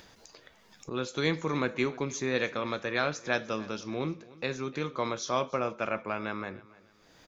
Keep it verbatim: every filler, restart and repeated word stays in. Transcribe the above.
L'estudi informatiu considera que el material extret del desmunt és útil com a sòl per al terraplenament.